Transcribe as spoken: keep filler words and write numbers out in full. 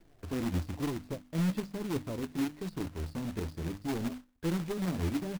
Fuori di sicurezza è necessario fare clic sul pulsante seleziona per aggiornare i dati